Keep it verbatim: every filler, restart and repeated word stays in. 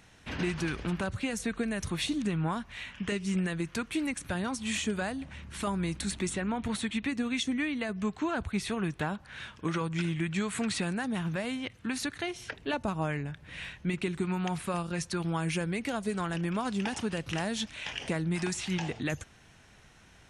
Les deux ont appris à se connaître au fil des mois. David n'avait aucune expérience du cheval. Formé tout spécialement pour s'occuper de Richelieu, il a beaucoup appris sur le tas. Aujourd'hui, le duo fonctionne à merveille. Le secret, la parole. Mais quelques moments forts resteront à jamais gravés dans la mémoire du maître d'attelage. Calme et docile, la